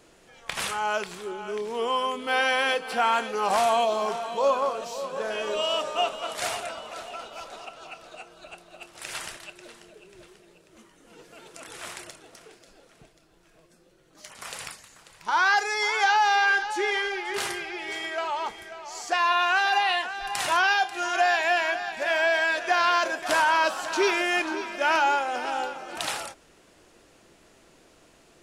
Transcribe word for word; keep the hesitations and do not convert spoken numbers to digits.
مظلوم تنها پشت هر یتیمی را سر قبر پدر تسکین دهد.